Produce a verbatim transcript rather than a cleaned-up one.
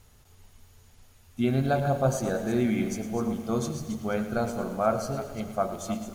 Tienen la capacidad de dividirse por mitosis y pueden transformarse en fagocitos.